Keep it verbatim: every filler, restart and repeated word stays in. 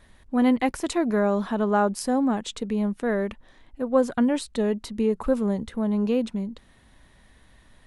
When an Exeter girl had allowed so much to be inferred, it was understood to be equivalent to an engagement.